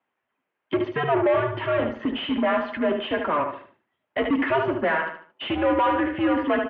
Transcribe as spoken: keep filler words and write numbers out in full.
It's been a long time since she last read Chekhov, and because of that, she no longer feels like